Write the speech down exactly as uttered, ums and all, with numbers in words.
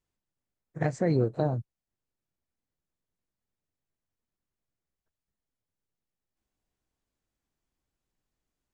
ऐसा ही होता है।